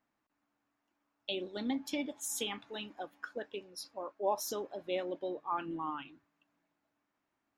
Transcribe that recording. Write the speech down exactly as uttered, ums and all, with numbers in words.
A limited sampling of clippings are also available online.